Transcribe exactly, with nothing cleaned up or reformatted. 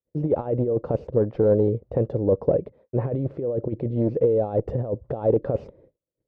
does the ideal customer journey tend to look like? And how do you feel like we could use A I to help guide a customer